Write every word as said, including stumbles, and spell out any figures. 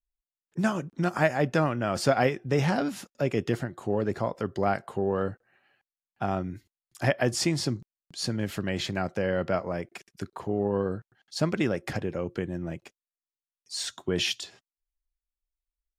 No, no, I, I don't know. So I they have like a different core. They call it their black core. Um, I, I'd seen some some information out there about like the core. Somebody like cut it open and like squished